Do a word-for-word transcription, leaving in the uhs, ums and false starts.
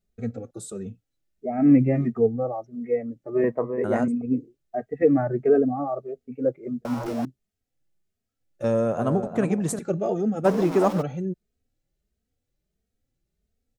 انت بالقصه دي. يا عم جامد والله العظيم جامد. طب طب انا يعني عايز نجي اتفق مع الرجاله اللي معاها عربيات تجي لك امتى مثلا؟ آه انا ممكن اجيب الاستيكر بقى ويومها بدري كده، واحنا رايحين